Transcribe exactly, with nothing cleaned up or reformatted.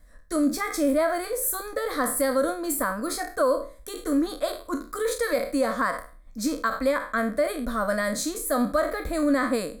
तुमच्या चेहऱ्यावरील सुंदर हास्यावरून मी सांगू शकतो की तुम्ही एक उत्कृष्ट व्यक्ती आहात जी आपल्या आंतरिक भावनांशी संपर्क ठेवून आहे.